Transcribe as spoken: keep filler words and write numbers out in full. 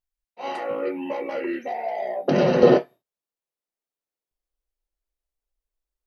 I'm a laser.